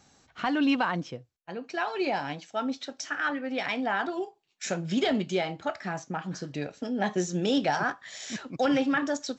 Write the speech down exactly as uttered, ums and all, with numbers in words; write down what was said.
Hallo, liebe Antje. Hallo, Claudia. Ich freue mich total über die Einladung, schon wieder mit dir einen Podcast machen zu dürfen. Das ist mega. Und ich mache das total